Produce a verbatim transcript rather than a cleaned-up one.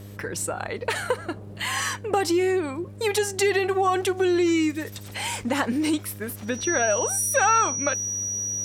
Her side. But you, you just didn't want to believe it. That makes this betrayal so much